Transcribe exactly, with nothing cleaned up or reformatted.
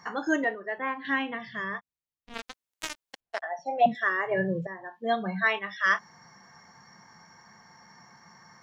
เมื่อคืนเดี๋ยวหนูจะแจ้งให้นะคะใช่ไหมคะเดี๋ยวหนูจะรับเรื่องไว้ให้นะคะ